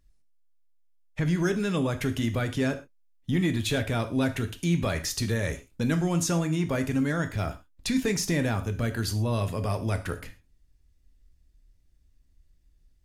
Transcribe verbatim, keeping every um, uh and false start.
Have you ridden an electric e-bike yet? You need to check out Lectric E-Bikes today, the number one selling e-bike in America. Two things stand out that bikers love about Lectric.